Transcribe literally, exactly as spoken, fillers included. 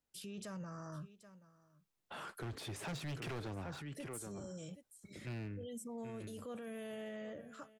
길잖아. 아, 그렇지. 사십이 킬로미터잖아. 사십이 킬로미터잖아. 그치. 음. 그래서 음. 이거를 하,